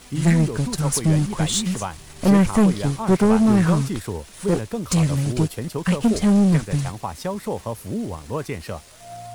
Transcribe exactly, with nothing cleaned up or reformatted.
Very good to ask more questions, and I thank you with all my heart. But, dear lady, I can tell you nothing.